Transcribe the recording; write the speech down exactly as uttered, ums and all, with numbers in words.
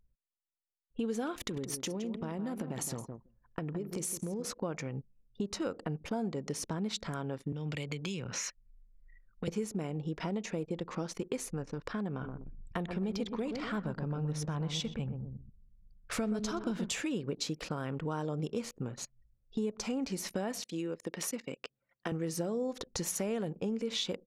He was afterwards joined by another vessel, and with this small squadron he took and plundered the Spanish town of Nombre de Dios. With his men he penetrated across the Isthmus of Panama and committed great havoc among the Spanish shipping. From the top of a tree which he climbed while on the isthmus, he obtained his first view of the Pacific and resolved to sail an English ship